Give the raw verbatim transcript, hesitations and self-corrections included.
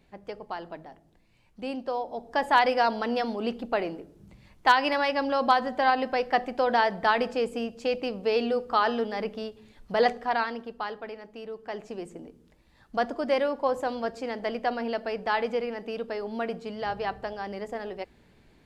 హత్యకు పాల్పడ్డారు. దీంతో ఒక్కసారిగా మన్యం ఉలిక్కిపడింది. తాగిన మైకంలో బాధితురాలిపై కత్తితో దాడి చేసి చేతి వేళ్లు కాళ్ళు నరికి బలాత్కారానికి పాల్పడిన తీరు కలిసివేసింది. బతుకు తెరువు కోసం వచ్చిన దళిత మహిళపై దాడి జరిగిన తీరుపై ఉమ్మడి జిల్లా వ్యాప్తంగా నిరసనలు